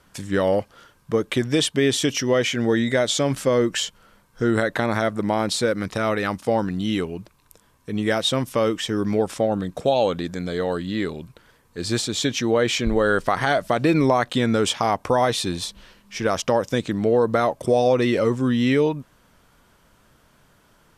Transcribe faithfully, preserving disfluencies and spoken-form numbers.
of y'all, but could this be a situation where you got some folks who kind of have the mindset mentality, I'm farming yield, and you got some folks who are more farming quality than they are yield? Is this a situation where if I ha- if I didn't lock in those high prices, should I start thinking more about quality over yield?